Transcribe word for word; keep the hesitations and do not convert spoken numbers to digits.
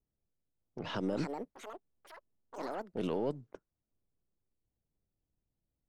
الحمام. الأوض.